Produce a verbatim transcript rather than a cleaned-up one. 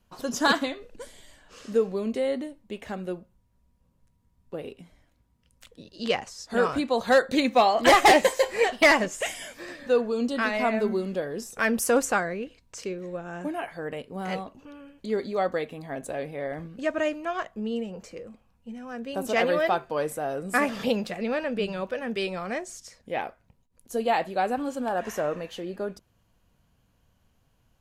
the time. The wounded become the... Wait. Yes. Hurt no. people hurt people. Yes. Yes. The wounded become am, the wounders. I'm so sorry to... Uh, We're not hurting. Well, and, you're, you are breaking hearts out here. Yeah, but I'm not meaning to. You know, I'm being That's genuine. That's what every fuckboy says. I'm being genuine. I'm being open. I'm being honest. Yeah. So, yeah, if you guys haven't listened to that episode, make sure you go...